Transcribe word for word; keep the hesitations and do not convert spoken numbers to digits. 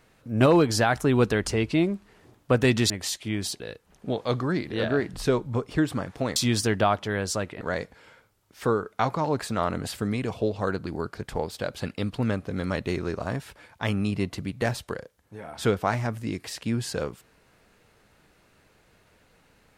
know exactly what they're taking, but they just excused it. Well, agreed, yeah. agreed. So, but here's my point. To use their doctor as like... Right. For Alcoholics Anonymous, for me to wholeheartedly work the twelve steps and implement them in my daily life, I needed to be desperate. Yeah. So if I have the excuse of,